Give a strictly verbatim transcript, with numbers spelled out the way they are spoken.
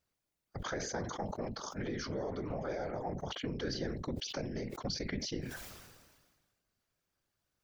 Après cinq rencontres, les joueurs de Montréal remportent une deuxième Coupe Stanley consécutive.